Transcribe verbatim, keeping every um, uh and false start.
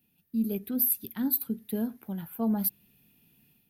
Il est aussi instructeur pour la formation.